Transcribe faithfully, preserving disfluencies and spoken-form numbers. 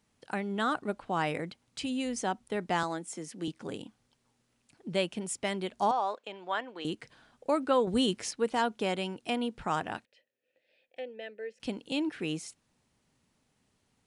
are not required to use up their balances weekly. They can spend it all in one week or go weeks without getting any product. And members can increase